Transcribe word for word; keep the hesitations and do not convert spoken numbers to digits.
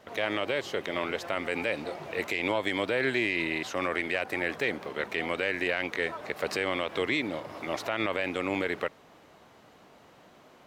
Che hanno adesso e che non le stanno vendendo e che i nuovi modelli sono rinviati nel tempo, perché i modelli anche che facevano a Torino non stanno avendo numeri particolari.